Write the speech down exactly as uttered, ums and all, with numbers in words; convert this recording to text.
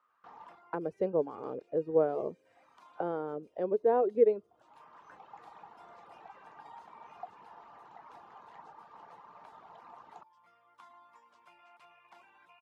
I'm a single mom as well. Um, and without getting